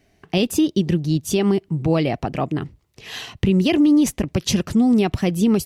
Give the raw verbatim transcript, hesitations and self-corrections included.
Эти и другие темы более подробно. Премьер-министр подчеркнул необходимость